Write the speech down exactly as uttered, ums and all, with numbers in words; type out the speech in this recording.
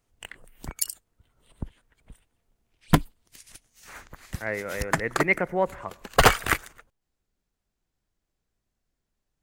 ايوه ايوه، الدنيا كانت واضحه.